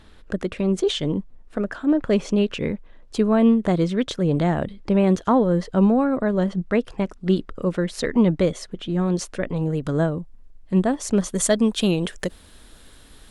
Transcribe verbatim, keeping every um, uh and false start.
But the transition from a commonplace nature to one that is richly endowed demands always a more or less breakneck leap over a certain abyss which yawns threateningly below, and thus must the sudden change with the